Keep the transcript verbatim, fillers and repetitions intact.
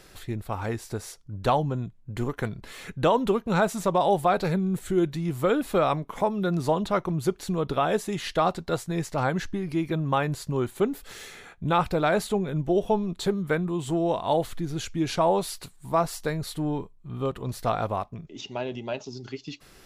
Auf jeden Fall heißt es Daumen drücken. Daumen drücken heißt es aber auch weiterhin für die Wölfe. Am kommenden Sonntag um siebzehn Uhr dreißig startet das nächste Heimspiel gegen Mainz null fünf. Nach der Leistung in Bochum, Tim, wenn du so auf dieses Spiel schaust, was denkst du, wird uns da erwarten? Ich meine, die Mainzer sind richtig